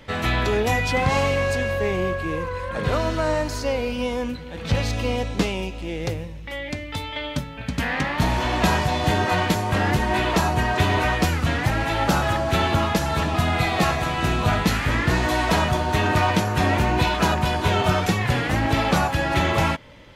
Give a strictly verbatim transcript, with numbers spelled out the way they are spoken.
Well, I tried to fake it, I don't mind saying I just can't make it.